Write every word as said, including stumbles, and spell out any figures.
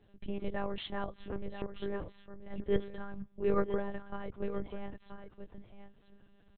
repeated our shouts from Mister Bruce, and this time we were gratified we were gratified with an answer.